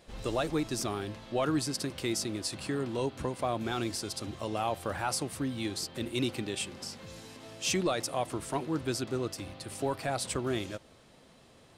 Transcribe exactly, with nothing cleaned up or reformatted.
The lightweight design, water-resistant casing, and secure low-profile mounting system allow for hassle-free use in any conditions. Shoe lights offer frontward visibility to forecast terrain